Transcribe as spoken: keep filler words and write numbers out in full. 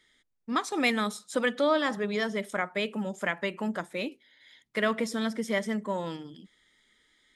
Más o menos, sobre todo las bebidas de frappé, como frappé con café, creo que son las que se hacen con